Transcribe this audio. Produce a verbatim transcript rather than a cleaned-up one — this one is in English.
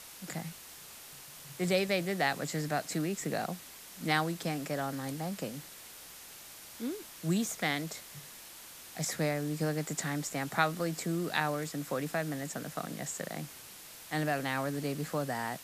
Okay. The day they did that, which was about two weeks ago, now we can't get online banking. Mm. We spent, I swear, we could look at the timestamp, probably two hours and forty-five minutes on the phone yesterday. And about an hour the day before that.